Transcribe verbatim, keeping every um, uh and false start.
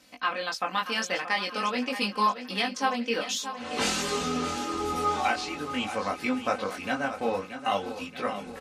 Abren las farmacias de la calle Toro veinticinco y Ancha veintidós. Ha sido una información patrocinada por Auditron.